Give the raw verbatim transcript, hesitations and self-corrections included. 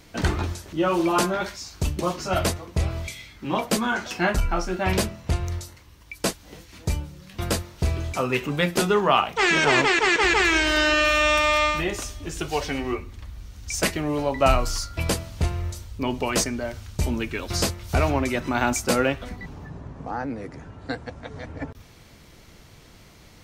Yo, Linux, what's up? Not much, huh? How's it hanging? A little bit to the right, you know. This is the washing room. Second rule of the house. No boys in there, only girls. I don't want to get my hands dirty. My nigga.